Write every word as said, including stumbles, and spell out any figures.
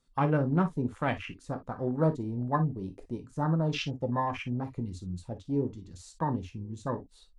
I learned nothing fresh except that already in one week the examination of the Martian mechanisms had yielded astonishing results.